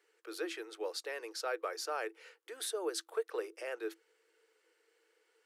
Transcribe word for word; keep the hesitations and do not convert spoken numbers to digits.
positions while standing side by side, do so as quickly and as